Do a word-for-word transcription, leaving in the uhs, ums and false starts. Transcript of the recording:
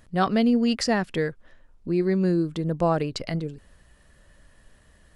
Not many weeks after, we removed in a body to Enderley.